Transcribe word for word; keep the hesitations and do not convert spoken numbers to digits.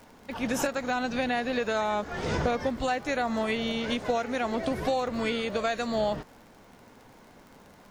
Nekih desetak dana, dve nedelje da kompletiramo i, i formiramo tu formu i dovedemo